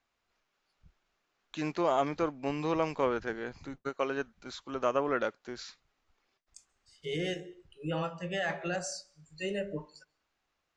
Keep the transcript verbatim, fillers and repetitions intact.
কিন্তু আমি তোর বন্ধু হলাম কবে থেকে? তুই তো কলেজে স্কুলে দাদা বলে ডাকতিস। সে তুই আমার থেকে এক ক্লাস উঁচুতেই না পড়তিস।